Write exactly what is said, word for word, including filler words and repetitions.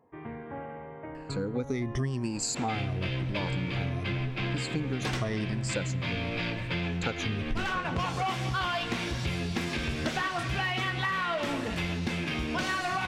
With a dreamy smile at the blotting pad, his fingers played incessantly, touching the people. On the hot rock, I, the band was playing loud. When I